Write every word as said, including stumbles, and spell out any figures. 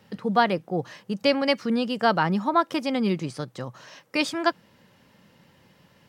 도발했고 이 때문에 분위기가 많이 험악해지는 일도 있었죠. 꽤 심각